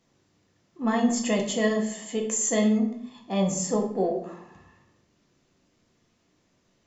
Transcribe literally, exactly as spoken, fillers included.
Mind Stretcher, Fixin and Sopo.